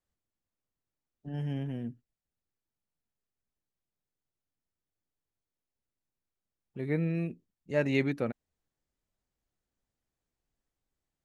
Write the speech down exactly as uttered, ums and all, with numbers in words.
हम्म हम्म हम्म। लेकिन यार ये भी तो ना।